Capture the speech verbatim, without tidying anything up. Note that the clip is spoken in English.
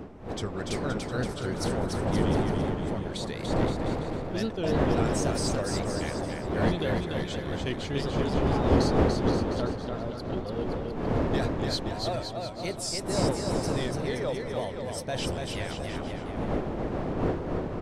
to return to its former beauty, former state. Isn't there that stuff starting during the pictures of dark clouds below? Yeah, yeah, yeah. It's still the Imperial Vault, especially.